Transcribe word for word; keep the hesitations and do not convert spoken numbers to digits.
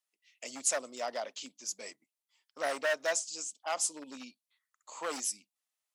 and you telling me I got to keep this baby. Like that, that's just absolutely crazy.